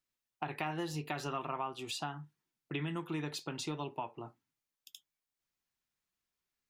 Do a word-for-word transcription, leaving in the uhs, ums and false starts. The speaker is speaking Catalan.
Arcades i casa del Raval Jussà, primer nucli d'expansió del poble.